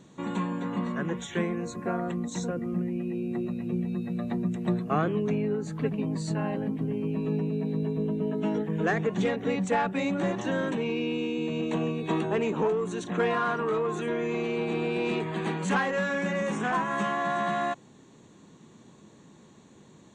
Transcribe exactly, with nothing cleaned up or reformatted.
and the train's gone suddenly, on wheels clicking silently, like a gently tapping litany, and he holds his crayon rosary tighter in his hand.